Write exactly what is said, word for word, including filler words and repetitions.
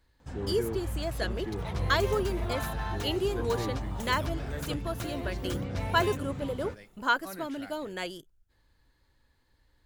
East Asia summit, ఐఓఎన్ఎస్, Indian ocean naval symposium వంటి పలు గ్రూపులలో భాగస్వాములుగా ఉన్నాయి.